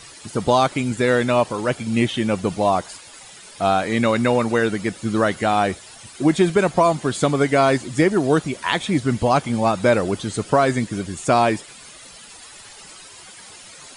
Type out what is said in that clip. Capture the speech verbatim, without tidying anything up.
Just the blocking's there enough, or recognition of the blocks, uh, you know, and knowing where to get to the right guy, which has been a problem for some of the guys. Xavier Worthy actually has been blocking a lot better, which is surprising because of his size.